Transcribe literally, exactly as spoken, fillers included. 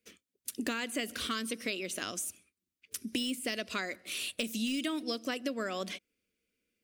God says, consecrate yourselves. Be set apart. If you don't look like the world,